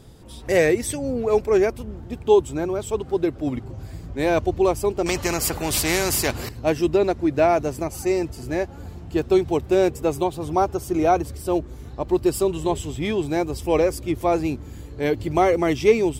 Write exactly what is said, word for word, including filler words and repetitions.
É, isso é um, é um projeto de todos, né? Não é só do poder público, né? A população também tendo essa consciência, ajudando a cuidar das nascentes, né? Que é tão importante, das nossas matas ciliares, que são a proteção dos nossos rios, né? Das florestas que fazem, é, que mar, margeiam